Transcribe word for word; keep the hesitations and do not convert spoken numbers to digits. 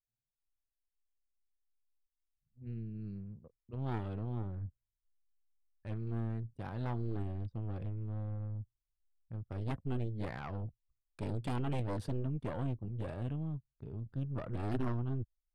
Ừm, đúng rồi, đúng rồi. Em ờ, chải lông nè, xong rồi em ờ, em phải dắt nó đi dạo, kiểu cho nó đi vệ sinh đúng chỗ thì cũng dễ đúng không? Kiểu cứ bỏ để đâu nó